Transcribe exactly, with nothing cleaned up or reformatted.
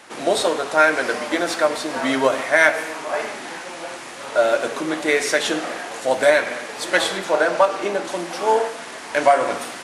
Most of the time when the beginners comes in, we will have uh, a kumite session for them, especially for them, but in a controlled environment.